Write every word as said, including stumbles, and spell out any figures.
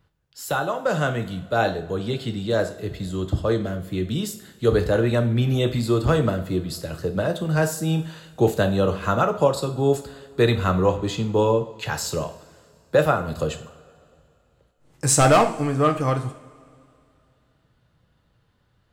سلام به همگی. بله، با یکی دیگه از اپیزودهای منفی بیست یا بهتره بگم مینی اپیزودهای منفی بیست در خدمتتون هستیم. گفتنیا رو همه رو پارسا گفت، بریم همراه بشیم با کسرا. بفرمایید. خواهش می‌کنم. سلام، امیدوارم که حالتون